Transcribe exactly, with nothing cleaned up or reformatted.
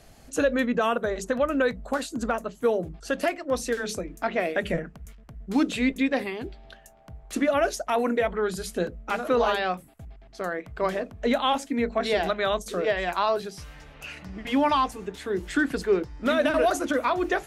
Internet Movie Database. They want to know questions about the film. So take it more seriously. Okay. Okay. Would you do the hand? To be honest, I wouldn't be able to resist it. I no, feel liar. like... Sorry, go ahead. You're asking me a question. Yeah. Let me answer it. Yeah, yeah. I was just... You want to answer with the truth. Truth is good. No, you that was the truth. I would definitely